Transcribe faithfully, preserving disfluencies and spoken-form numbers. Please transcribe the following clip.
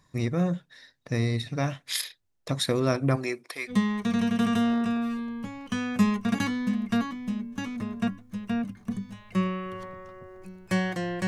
Nghiệp á, thì sao ta? Thật sự là đồng nghiệp thiệt.